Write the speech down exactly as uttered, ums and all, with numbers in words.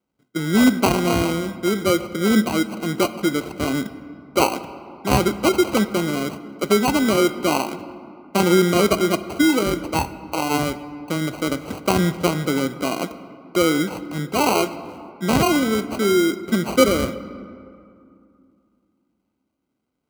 Read by name, read those three bytes and get to the string dot. Now the interesting thing is, if we have a node dot, then we know that we have two words that are going to sort of stem from the word dog. Those and dog. Now we need to consider